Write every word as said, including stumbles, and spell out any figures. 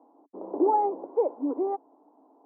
You ain't shit, you hear?